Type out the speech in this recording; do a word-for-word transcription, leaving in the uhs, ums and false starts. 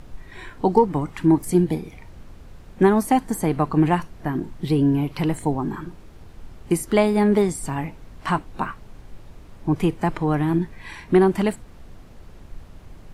och går bort mot sin bil. När hon sätter sig bakom ratten ringer telefonen. Displayen visar pappa. Hon tittar på den medan telefonen